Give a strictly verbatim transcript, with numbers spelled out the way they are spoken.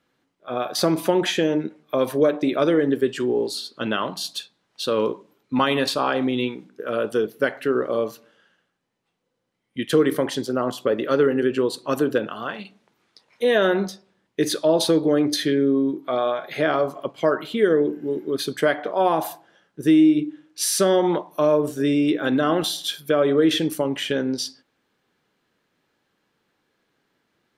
uh, some function of what the other individuals announced. So minus I meaning uh, the vector of utility functions announced by the other individuals other than I. And it's also going to uh, have a part here, we'll, we'll subtract off the sum of the announced valuation functions